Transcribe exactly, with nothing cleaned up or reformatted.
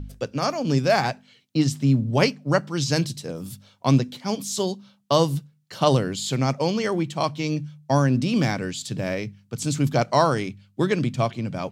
But not only that, is the white representative on the Council of Colors. So not only are we talking R and D matters today, but since we've got Ari, we're going to be talking about